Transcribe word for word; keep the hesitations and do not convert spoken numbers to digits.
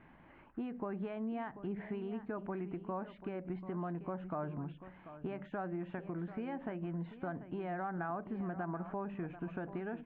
Η οικογένεια, οι φίλοι και ο πολιτικός και επιστημονικός κόσμος. Η εξόδιος ακολουθία θα γίνει στον Ιερό Ναό της Μεταμορφώσεως του Σωτήρος